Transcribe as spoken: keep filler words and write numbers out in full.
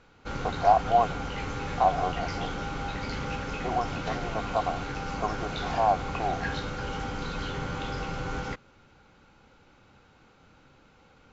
But that morning, I heard her sing. It was the ending of summer, so we didn't have school.